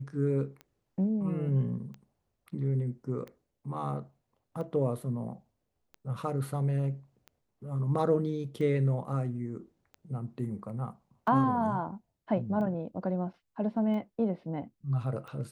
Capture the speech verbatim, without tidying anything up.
肉、ううん。ん、牛肉、まあ、あとはその春雨、あのマロニー系のああいう、なんていうんかな、マロニー、ああ、はい、マロうん、ニー、わかります。春雨、いいですね。まあ、春、春